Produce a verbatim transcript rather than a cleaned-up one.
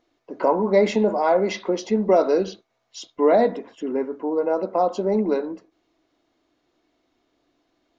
The Congregation of Irish Christian Brothers spread to Liverpool and other parts of England.